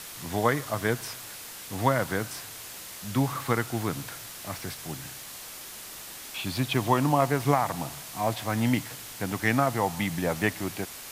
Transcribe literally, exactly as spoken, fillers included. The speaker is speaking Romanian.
Voi aveți, voi aveți duh fără cuvânt. Asta spune. Și zice, voi nu mai aveți larmă, altceva nimic. Pentru că ei n-aveau Biblia, Vechiul Testament.